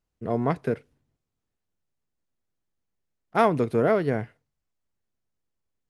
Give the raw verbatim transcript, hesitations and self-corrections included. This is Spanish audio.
¿O un máster? Ah, un doctorado ya.